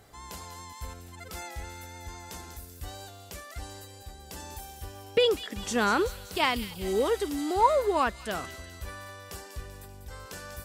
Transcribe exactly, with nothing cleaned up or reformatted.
Pink drum can hold more water.